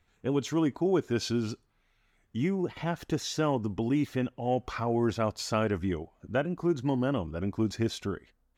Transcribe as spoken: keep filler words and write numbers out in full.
And what's really cool with this is you have to sell the belief in all powers outside of you. That includes momentum. That includes history.